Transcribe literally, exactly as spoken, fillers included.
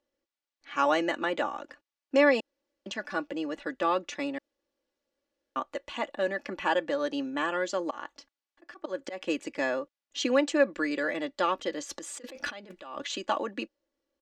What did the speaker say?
How I Met My Dog. Mary and her company with her dog trainer out that pet owner compatibility matters a lot. A couple of decades ago, she went to a breeder and adopted a specific kind of dog she thought would be